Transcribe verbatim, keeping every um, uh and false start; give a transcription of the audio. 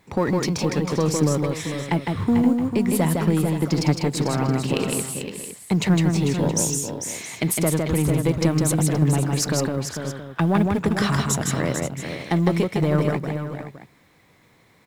Important to take a close look at who exactly the detectives were on the case and turn the tables. Instead of putting the victims under the microscope, I want to put the cops under it and look at their record.